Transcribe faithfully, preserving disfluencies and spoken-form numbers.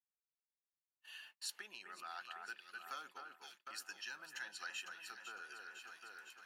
Spinney remarked that Vogel is the German translation for bird.